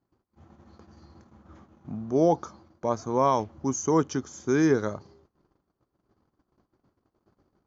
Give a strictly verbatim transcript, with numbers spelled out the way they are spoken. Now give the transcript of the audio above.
Бог послал кусочек сыра.